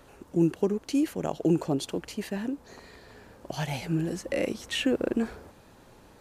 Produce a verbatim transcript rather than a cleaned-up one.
unproduktiv oder auch unkonstruktiv werden. Oh, der Himmel ist echt schön.